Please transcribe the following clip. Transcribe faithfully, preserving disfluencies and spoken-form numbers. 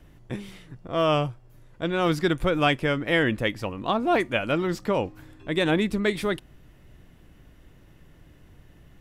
Uh, and then I was going to put like um, air intakes on them. I like that. That looks cool. Again, I need to make sure I